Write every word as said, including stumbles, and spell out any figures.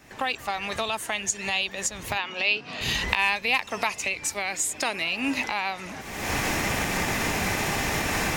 Great fun with all our friends and neighbours and family. Uh, the acrobatics were stunning. Um,